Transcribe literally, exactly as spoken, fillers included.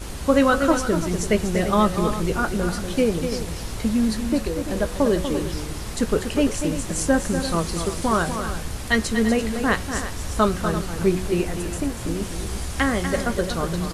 For they were accustomed, in stating their argument with the utmost clearness, to use figure and apologies, to put cases as circumstances require, and to relate facts, sometimes briefly and succinctly, and at other times